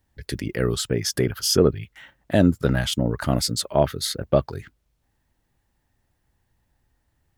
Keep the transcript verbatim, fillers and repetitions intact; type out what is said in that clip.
to the Aerospace Data Facility and the National Reconnaissance Office at Buckley.